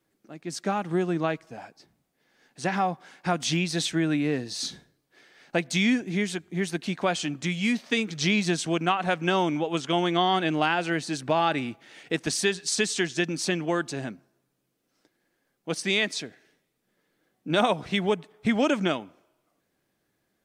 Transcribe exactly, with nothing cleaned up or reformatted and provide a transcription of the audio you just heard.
Like, is God really like that? Is that how, how Jesus really is? Like, do you, here's, a, here's the key question. Do you think Jesus would not have known what was going on in Lazarus' body if the sisters didn't send word to him? What's the answer? No, he would, he would have known.